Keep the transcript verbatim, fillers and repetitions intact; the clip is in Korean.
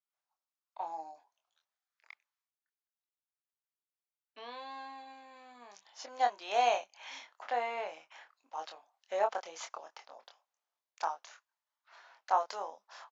어. 음. 십 년 뒤에? 그래. 맞아. 애아빠 돼 있을 것 같아, 너도. 나도. 나도